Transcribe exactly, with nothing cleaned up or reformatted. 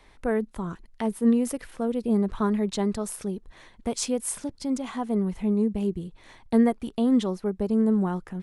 Bird thought, as the music floated in upon her gentle sleep, that she had slipped into heaven with her new baby, and that the angels were bidding them welcome.